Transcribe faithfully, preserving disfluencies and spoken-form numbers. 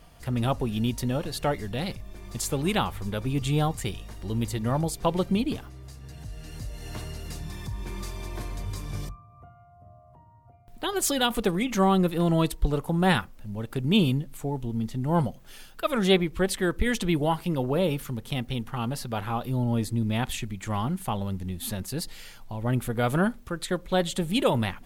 Coming up, what you need to know to start your day. It's the leadoff from W G L T, Bloomington Normal's Public Media. Now let's lead off with a redrawing of Illinois' political map and what it could mean for Bloomington Normal. Governor J B Pritzker appears to be walking away from a campaign promise about how Illinois' new maps should be drawn following the new census. While running for governor, Pritzker pledged to veto map